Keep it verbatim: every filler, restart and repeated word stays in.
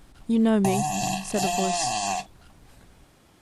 You know me, said a voice.